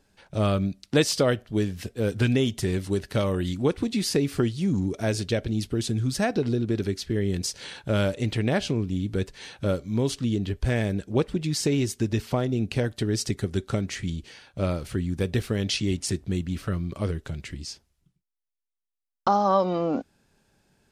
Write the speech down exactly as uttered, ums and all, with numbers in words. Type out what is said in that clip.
Um, let's start with uh, the native, with Kaori. What would you say for you as a Japanese person who's had a little bit of experience uh, internationally, but uh, mostly in Japan? What would you say is the defining characteristic of the country uh, for you that differentiates it maybe from other countries? Um,